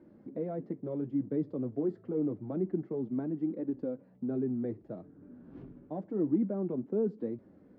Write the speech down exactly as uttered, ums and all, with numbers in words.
A I technology based on a voice clone of Money Control's managing editor, Nalin Mehta. After a rebound on Thursday,